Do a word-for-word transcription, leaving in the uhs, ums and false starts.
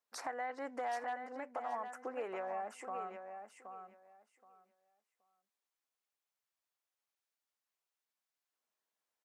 ilçeleri değerlendirmek bana mantıklı geliyor ya şu an.